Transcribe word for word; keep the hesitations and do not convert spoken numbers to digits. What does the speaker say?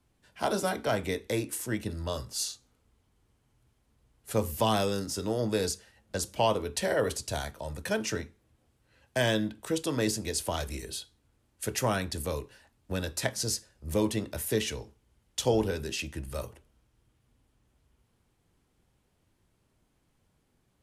How does that guy get eight freaking months for violence and all this as part of a terrorist attack on the country? And Crystal Mason gets five years for trying to vote when a Texas voting official told her that she could vote.